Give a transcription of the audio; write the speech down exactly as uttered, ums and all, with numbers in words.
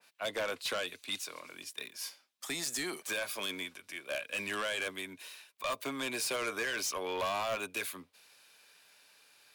I gotta try your pizza one of these days. Please do. Definitely need to do that. And you're right. I mean, up in Minnesota, there's a lot of different